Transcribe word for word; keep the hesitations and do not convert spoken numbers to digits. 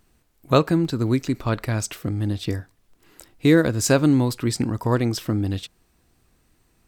Welcome to the weekly podcast from Minute Year. Here are the seven most recent recordings from Minute Year.